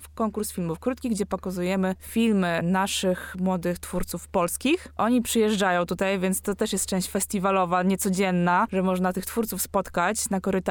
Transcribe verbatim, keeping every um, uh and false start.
konkurs filmów krótkich, gdzie pokazujemy filmy naszych młodych twórców polskich. Oni przyjeżdżają tutaj, więc to też jest część festiwalowa, niecodzienna, że można tych twórców spotkać na korytarzu